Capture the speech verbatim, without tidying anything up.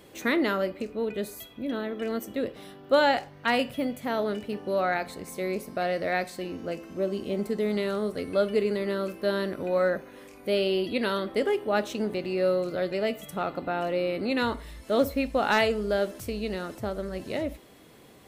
trend now. Like, people just, you know, everybody wants to do it. But I can tell when people are actually serious about it. They're actually like really into their nails. They love getting their nails done, or they, you know, they like watching videos, or they like to talk about it. And, you know, those people, I love to, you know, tell them like, yeah, if